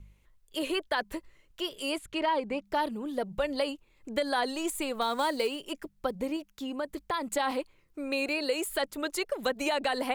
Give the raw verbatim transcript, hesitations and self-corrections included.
ਇਹ ਤੱਥ ਕੀ ਇਸ ਕਿਰਾਏ ਦੇ ਘਰ ਨੂੰ ਲੱਭਣ ਲਈ ਦਲਾਲੀ ਸੇਵਾਵਾਂ ਲਈ ਇੱਕ ਪੱਧਰੀ ਕੀਮਤ ਢਾਂਚਾ ਹੈ, ਮੇਰੇ ਲਈ ਸੱਚਮੁੱਚ ਇੱਕ ਵਧੀਆ ਗੱਲ ਹੈ।